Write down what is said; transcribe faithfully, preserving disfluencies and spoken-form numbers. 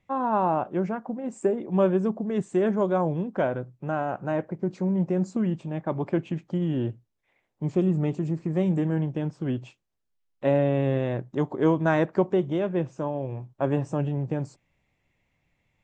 Ah, eu já comecei. Uma vez eu comecei a jogar um, cara, na, na época que eu tinha um Nintendo Switch, né? Acabou que eu tive que. Infelizmente, eu tive que vender meu Nintendo Switch. É, eu, eu, na época eu peguei a versão, a versão de Nintendo